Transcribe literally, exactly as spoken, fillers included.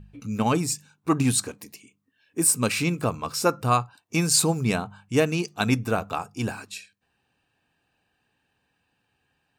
Noise produce करती थी। इस मशीन का मकसद था इंसोम्निया यानी अनिद्रा का इलाज।